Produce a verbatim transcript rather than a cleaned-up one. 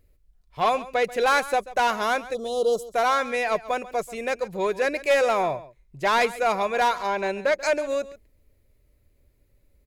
हम पछिला सप्ताहान्तमे रेस्तराँमे अपन पसिन्नक भोजन केलहुँ जाहिसँ हमरा आनन्दक अनुभूति